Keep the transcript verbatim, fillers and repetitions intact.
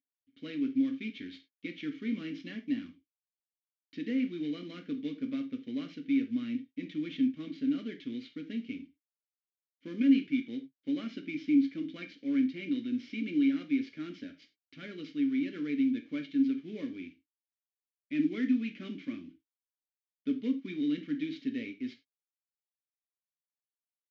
Play with more features. Get your free mind snack now. Today we will unlock a book about the philosophy of mind, intuition pumps and other tools for thinking. For many people, philosophy seems complex or entangled in seemingly obvious concepts, tirelessly reiterating the questions of who are we? And where do we come from? The book we will introduce today is